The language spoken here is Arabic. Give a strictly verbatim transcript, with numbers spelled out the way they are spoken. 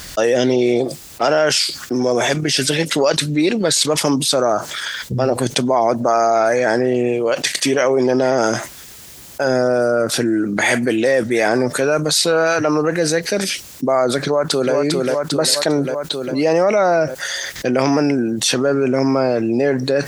يعني انا ش... ما بحبش اذاكر في وقت كبير بس بفهم بسرعه. انا كنت بقعد بقى يعني وقت كتير قوي ان انا آه في ال... بحب اللعب يعني وكده، بس آه لما باجي اذاكر بذاكر وقت قليل. بس كان يعني ولا اللي هم الشباب اللي هم النيردات